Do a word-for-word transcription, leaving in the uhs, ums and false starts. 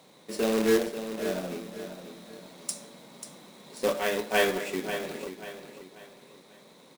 cylinder. Um, so I, I overshoot. I overshoot.